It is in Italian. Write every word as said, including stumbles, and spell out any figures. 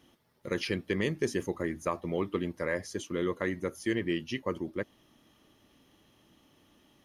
Recentemente si è focalizzato molto l'interesse sulle localizzazioni dei G-quadruplex